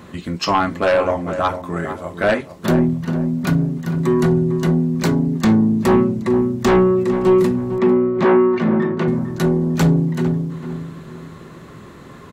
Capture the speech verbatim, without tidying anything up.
You can try and play along with that groove, okay?